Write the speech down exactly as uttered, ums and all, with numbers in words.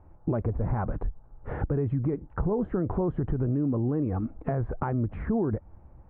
like it's a habit. But as you get closer and closer to the new millennium, as I matured